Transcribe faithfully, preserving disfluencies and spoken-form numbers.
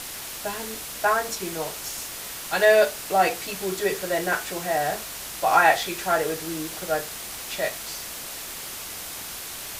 Bantu knots. I know like people do it for their natural hair, but I actually tried it with weave because I checked